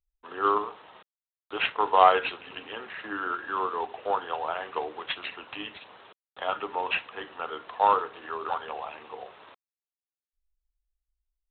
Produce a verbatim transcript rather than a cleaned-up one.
mirror. This provides the inferior iridocorneal angle, which is the deep and the most pigmented part of the iridocorneal angle.